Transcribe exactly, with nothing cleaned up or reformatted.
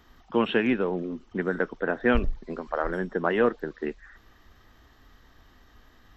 conseguido un nivel de cooperación incomparablemente mayor que el que